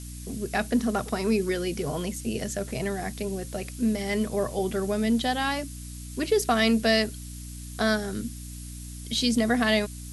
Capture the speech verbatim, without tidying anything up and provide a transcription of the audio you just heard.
up until that point, we really do only see Ahsoka interacting with, like, men or older women Jedi, which is fine, but um, she's never had